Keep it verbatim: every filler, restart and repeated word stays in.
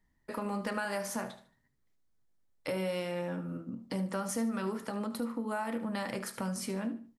como un tema de azar. Eh, entonces me gusta mucho jugar una expansión